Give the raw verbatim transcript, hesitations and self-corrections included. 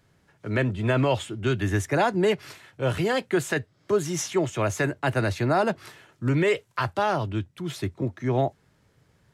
même d'une amorce de désescalade, mais rien que cette position sur la scène internationale le met à part de tous ses concurrents